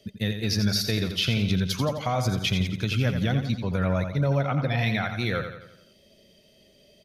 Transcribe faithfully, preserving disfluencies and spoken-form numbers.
is in a state of change, and it's real positive change, because you have young people that are like, you know what, I'm going to hang out here.